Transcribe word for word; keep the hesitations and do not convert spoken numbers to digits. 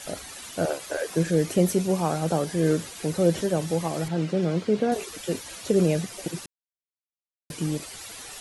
呃呃，就是天气不好，然后导致葡萄的质量不好，然后你就能推断这这个年份低。